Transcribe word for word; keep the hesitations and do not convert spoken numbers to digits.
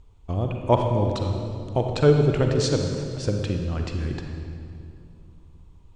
Bard of Malta, October the twenty-seventh, seventeen ninety-eight.